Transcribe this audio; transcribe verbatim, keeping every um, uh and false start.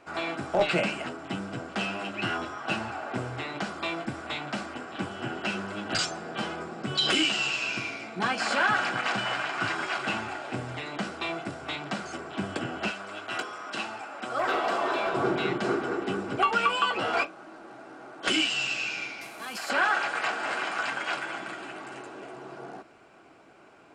Ok. Nice shot. Oh. It went in. Nice shot.